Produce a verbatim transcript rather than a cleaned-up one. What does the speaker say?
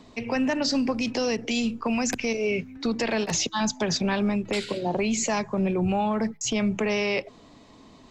Cuéntanos un poquito de ti, ¿cómo es que tú te relacionas personalmente con la risa, con el humor? ¿Siempre